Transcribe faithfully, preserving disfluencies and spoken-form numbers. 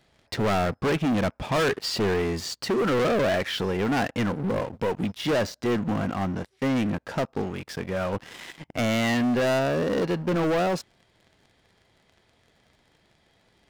to our Breaking It Apart series. Two in a row, actually. Or not in a row, but we just did one on The Thing a couple weeks ago. And uh, it had been a while